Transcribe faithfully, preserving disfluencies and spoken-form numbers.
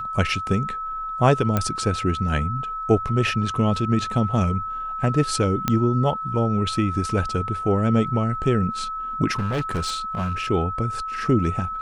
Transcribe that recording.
I should think. Either my successor is named, or permission is granted me to come home, and if so, you will not long receive this letter before I make my appearance, which will make us, I am sure, both truly happy.